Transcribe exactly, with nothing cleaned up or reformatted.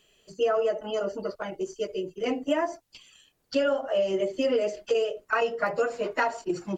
Hoy ha tenido doscientas cuarenta y siete incidencias. Quiero eh, decirles que hay catorce taxis